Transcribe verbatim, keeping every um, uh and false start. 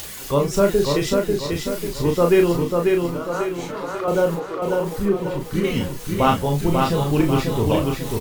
কনসার্টের শেষে শেষে শ্রোতাদের শ্রোতাদের শ্রোতাদের প্রিয় প্রিয় বা কম্পোজিশন পরিবেশিত হয়।